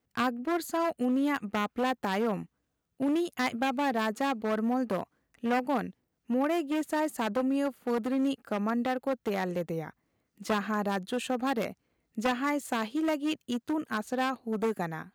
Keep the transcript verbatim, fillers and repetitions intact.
ᱟᱠᱵᱚᱨ ᱥᱟᱣ ᱩᱱᱤᱭᱟᱜ ᱵᱟᱯᱞᱟ ᱛᱟᱭᱚᱢ, ᱩᱱᱤ ᱟᱡ ᱵᱟᱵᱟ ᱨᱟᱡᱟ ᱵᱚᱨᱢᱚᱞ ᱫᱚ ᱞᱚᱜᱚᱱ ᱢᱚᱲᱮ ᱜᱮᱥᱟᱭ ᱥᱟᱫᱚᱢᱤᱭᱟᱹ ᱯᱷᱟᱹᱫᱽ ᱨᱤᱱᱤᱡ ᱠᱚᱢᱟᱱᱰᱟᱨ ᱠᱚ ᱛᱮᱭᱟᱨ ᱞᱮᱫᱮᱭᱟ, ᱡᱟᱦᱟ ᱨᱟᱡᱽᱡᱚᱥᱚᱵᱷᱟ ᱨᱮ ᱡᱟᱦᱟᱭ ᱥᱟᱹᱦᱤ ᱞᱟᱹᱜᱤᱫ ᱤᱛᱩᱱ ᱟᱥᱲᱟ ᱦᱩᱫᱟᱹ ᱠᱟᱱᱟ ᱾